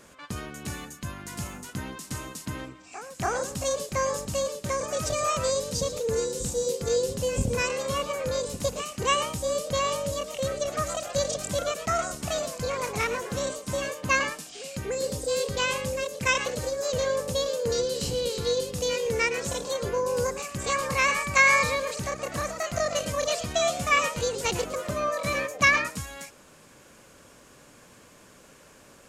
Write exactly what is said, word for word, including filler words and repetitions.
Толстый, толстый, толстый человечек, не сиди ты с нами рядом вместе. Для тебя нет крендельков, сердечек, тебе толстый килограммов двести, да. Мы тебя на капельки не любим, не жижи ты нам всяких булок. Всем расскажем, что ты просто дурень, будешь ты ходить забитым куром, да.